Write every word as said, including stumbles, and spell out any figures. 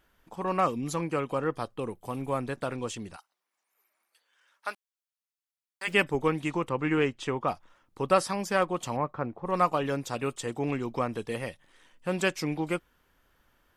코로나 음성 결과를 받도록 권고한 데 따른 것입니다. 세계보건기구 더블유에이치오가 보다 상세하고 정확한 코로나 관련 자료 제공을 요구한 데 대해 현재 중국의